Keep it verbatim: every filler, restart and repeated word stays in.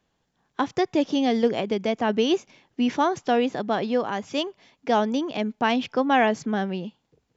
after taking a look at the database we found stories about Yeo Ah Seng Gao Ning and Punch Coomaraswamy